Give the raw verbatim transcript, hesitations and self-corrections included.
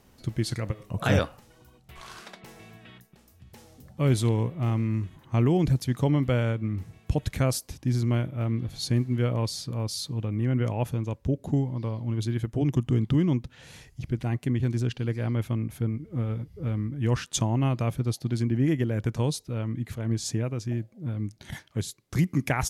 Du bist aber. Okay. Ah ja. Also, ähm, hallo und herzlich willkommen beim Podcast. Dieses Mal ähm, senden wir aus, aus oder nehmen wir auf an der P O K U, an der Universität für Bodenkultur in Tulln, und ich bedanke mich an dieser Stelle gleich mal für, für äh, ähm, Josh Zauner dafür, dass du das in die Wege geleitet hast. Ähm, ich freue mich sehr, dass ich ähm, als dritten Gast